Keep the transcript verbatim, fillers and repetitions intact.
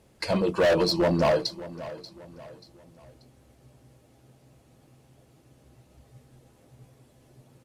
Camel drivers one night. One night. One night. One night.